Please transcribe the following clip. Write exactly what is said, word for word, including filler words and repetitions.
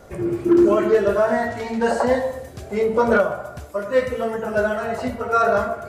और ये लगाने हैं तीन दस से तीन पंद्रह प्रत्येक किलोमीटर लगाना। इसी प्रकार हम